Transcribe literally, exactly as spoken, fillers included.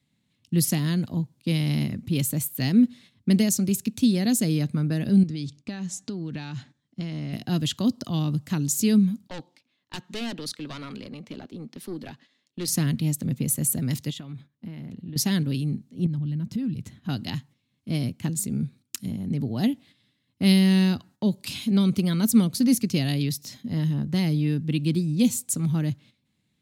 Luzern och eh, P S S M. Men det som diskuteras är att man bör undvika stora eh, överskott av kalcium och att det då skulle vara en anledning till att inte fodra Luzern till hästar med P S S M eftersom eh, Luzern då in, innehåller naturligt höga eh, kalciumnivåer. Eh, och någonting annat som man också diskuterar just eh, det är ju bryggerijäst som har